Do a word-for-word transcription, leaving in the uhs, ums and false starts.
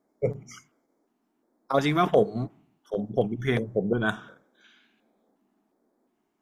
เอาจริงว่าผมผมผมมีเพลงของผมด้วยนะ